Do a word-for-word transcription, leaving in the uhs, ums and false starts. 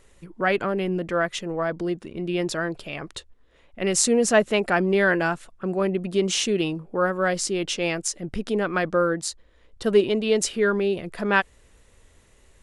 right on in the direction where I believe the Indians are encamped. And as soon as I think I'm near enough, I'm going to begin shooting wherever I see a chance and picking up my birds till the Indians hear me and come out.